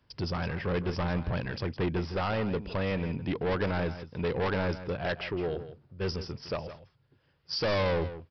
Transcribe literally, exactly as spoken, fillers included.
designers, right? Design planners. Like they design the plan and the organize and they organize the actual business itself. So